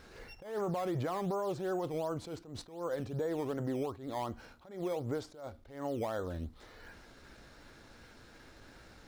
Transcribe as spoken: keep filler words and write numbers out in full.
Hey everybody, John Burroughs here with Large System Store, and today we're going to be working on Honeywell Vista panel wiring.